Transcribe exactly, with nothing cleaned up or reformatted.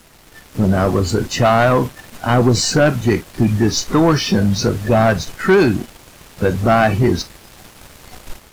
When I was a child, I was subject to distortions of God's truth, but by His